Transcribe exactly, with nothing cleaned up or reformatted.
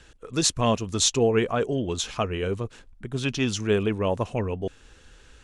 This part of the story I always hurry over, because it is really rather horrible.